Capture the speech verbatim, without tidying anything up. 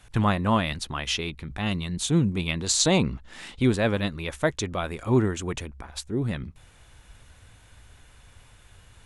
To my annoyance, my shade companion soon began to sing. He was evidently affected by the odors which had passed through him.